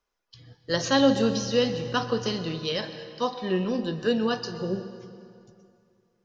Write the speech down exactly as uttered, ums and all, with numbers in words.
La salle audiovisuelle du Parc Hôtel de Hyères porte le nom de Benoît Groult.